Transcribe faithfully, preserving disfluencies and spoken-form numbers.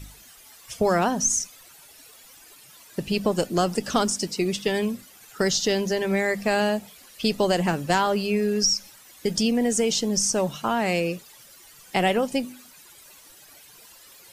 for us, the people that love the Constitution, Christians in America, people that have values. The demonization is so high, and I don't think